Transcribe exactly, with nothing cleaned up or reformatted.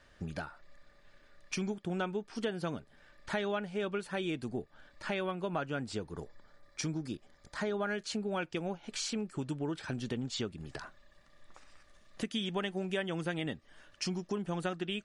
중국 동남부 푸젠성은 타이완 해협을 사이에 두고 타이완과 마주한 지역으로 중국이 타이완을 침공할 경우 핵심 교두보로 간주되는 지역입니다. 특히 이번에 공개한 영상에는 중국군 병사들이